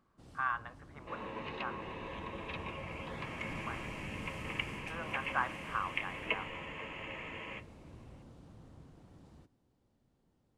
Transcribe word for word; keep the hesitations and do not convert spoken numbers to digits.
อ่านหนังสือพิมพ์วันนี้ด้วยกันไม่เรื่องนั้นกลายเป็นข่าวใหญ่แล้ว